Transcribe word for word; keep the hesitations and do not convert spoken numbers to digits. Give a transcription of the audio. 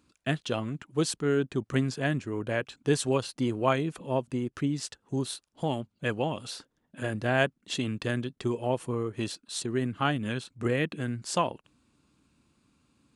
adjutant whispered to Prince Andrew that this was the wife of the priest whose home it was, and that she intended to offer His Serene Highness bread and salt.